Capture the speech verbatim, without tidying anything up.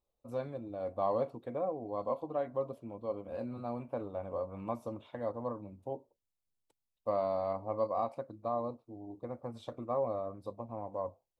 ديزاين الدعوات وكده، وهبقى اخد رايك برضه في الموضوع بما ان انا وانت اللي هنبقى بننظم الحاجه يعتبر من فوق. فهبقى ابعت لك الدعوات وكده، كذا شكل دعوه نظبطها مع بعض.